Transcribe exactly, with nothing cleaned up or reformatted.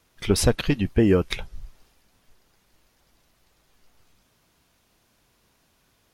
Le sacré du Peyotle.